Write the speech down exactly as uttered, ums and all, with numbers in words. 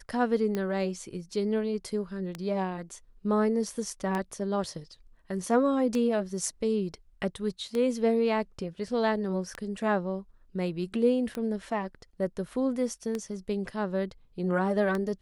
covered in the race is generally two hundred yards minus the starts allotted, and some idea of the speed at which these very active little animals can travel may be gleaned from the fact that the full distance has been covered in rather under